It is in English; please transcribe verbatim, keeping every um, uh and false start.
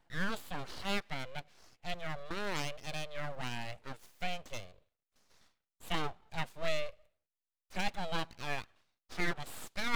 also happen in your mind and in your way of thinking. So if we take a look at how the spirit